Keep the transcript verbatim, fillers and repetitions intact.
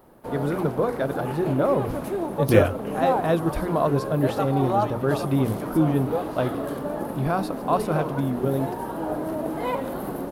It was in the book. I, I didn't know. And so yeah. as, as we're talking about all this understanding and this diversity and inclusion, like you have also have to be willing to